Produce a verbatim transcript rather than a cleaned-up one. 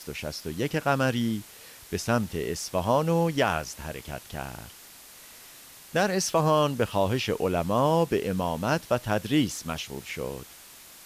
شصت و شصت و یک قمری به سمت اصفهان و یزد حرکت کرد. در اصفهان به خواهش علما به امامت و تدریس مشغول شد.